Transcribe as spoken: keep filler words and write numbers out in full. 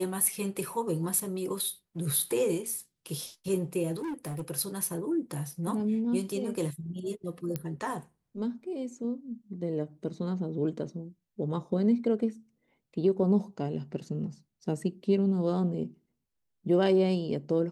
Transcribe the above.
más gente joven, más amigos de ustedes que gente adulta, que personas adultas, ¿no? Yo Más entiendo que que la familia no puede faltar. Más que eso, de las personas adultas o, o más jóvenes, creo que es que yo conozca a las personas. O sea, sí quiero una boda donde yo vaya y a todos los